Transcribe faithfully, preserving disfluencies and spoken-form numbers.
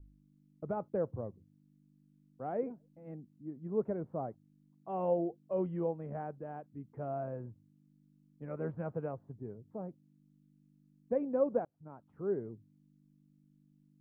about their program, right? Yeah. And you, you look at it, it's like, oh, oh, you only had that because, you know, there's nothing else to do. It's like, they know that's not true.